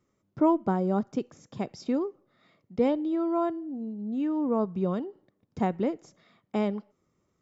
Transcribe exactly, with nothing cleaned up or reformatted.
Probiotics Capsule Daneuron Neurobion Tablets and